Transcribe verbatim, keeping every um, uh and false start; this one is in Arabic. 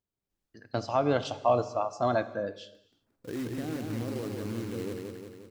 كان صحابي رشحها لي الصراحه بس انا ما لعبتهاش. اي كانت مره جميله.